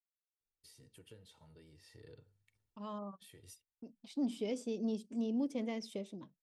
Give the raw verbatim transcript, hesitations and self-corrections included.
些就正常的一些哦，学习。你你学习，你你目前在学什么？